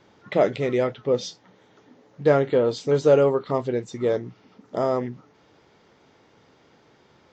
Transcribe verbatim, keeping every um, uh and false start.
Cotton Candy Octopus. Down it goes. There's that overconfidence again. Um,